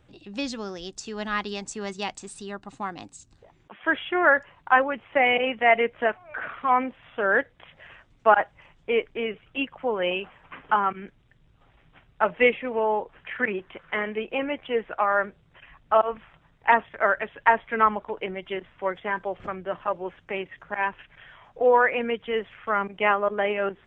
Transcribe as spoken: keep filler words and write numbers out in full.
visually to an audience who has yet to see your performance? For sure, I would say that it's a concert, but it is equally um, a visual treat, and the images are of ast- or astronomical images, for example, from the Hubble spacecraft, or images from Galileo's